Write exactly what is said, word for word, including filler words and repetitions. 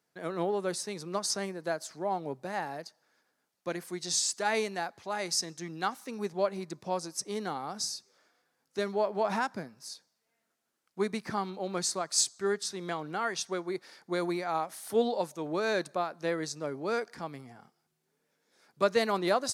and all of those things. I'm not saying that that's wrong or bad, but if we just stay in that place and do nothing with what he deposits in us, then what, what happens? We become almost like spiritually malnourished, where we, where we are full of the word, but there is no work coming out. But then on the other